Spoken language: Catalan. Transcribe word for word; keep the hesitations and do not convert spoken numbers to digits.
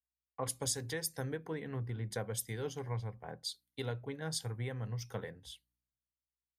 Els passatgers també podien utilitzar vestidors o reservats, i la cuina servia menús calents.